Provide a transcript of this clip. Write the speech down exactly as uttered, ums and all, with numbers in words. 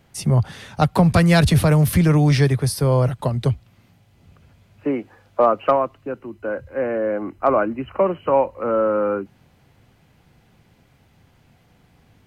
accompagnarci e fare un fil rouge di questo racconto. Sì, allora, ciao a tutti e a tutte. Eh, allora, il discorso... Eh,